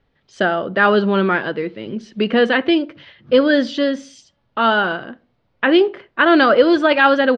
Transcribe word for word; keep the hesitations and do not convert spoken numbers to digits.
So that was one of my other things, because I think it was just, uh, I think, I don't know, it was like I was at a